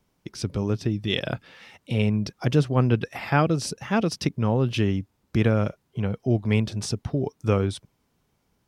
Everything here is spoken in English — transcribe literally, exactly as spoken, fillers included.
flexibility there. And I just wondered, how does how does technology better, you know, augment and support those